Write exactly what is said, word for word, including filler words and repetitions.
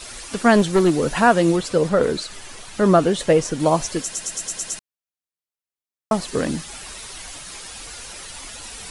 The friends really worth having were still hers. Her mother's face had lost its prospering.